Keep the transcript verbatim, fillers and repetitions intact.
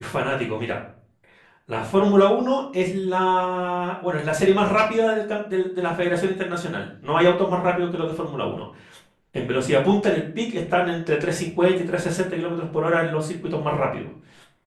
Fanático, mira. La Fórmula Uno es la, bueno, es la serie más rápida del cam- del- de la Federación Internacional. No hay autos más rápidos que los de Fórmula Uno. En velocidad punta, en el peak, están entre trescientos cincuenta y trescientos sesenta kilómetros por hora en los circuitos más rápidos.